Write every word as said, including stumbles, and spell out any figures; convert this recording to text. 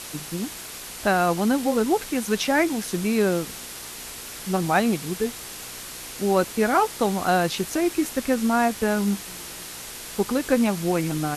Мгм. Та вони були, ну, такі звичайні собі е, нормальні люди. От, і раптом, е, чи це якесь таке, знаєте, м, покликання воїна,